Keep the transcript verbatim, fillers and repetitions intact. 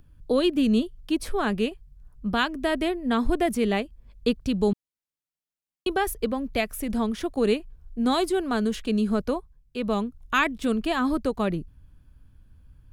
ওই দিনই কিছু আগে বাগদাদের নাহদা জেলায় একটি বোমা মিনিবাস এবং ট্যাক্সি ধ্বংস করে নয়জন মানুষকে নিহত এবং আটজনকে আহত করে।